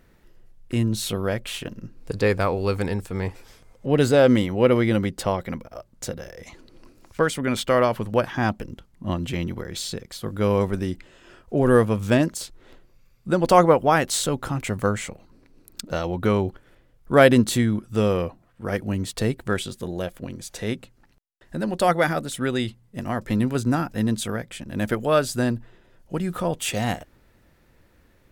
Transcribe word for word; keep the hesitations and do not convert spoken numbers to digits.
Insurrection. The day that will live in infamy. What does that mean? What are we going to be talking about today? First, we're going to start off with what happened on January sixth. We'll go over the order of events. Then we'll talk about why it's so controversial. Uh, we'll go right into the right wing's take versus the left wing's take. And then we'll talk about how this really, in our opinion, was not an insurrection. And if it was, then what do you call Chad?